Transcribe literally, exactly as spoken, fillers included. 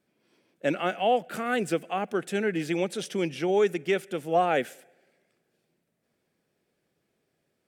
and all kinds of opportunities. He wants us to enjoy the gift of life.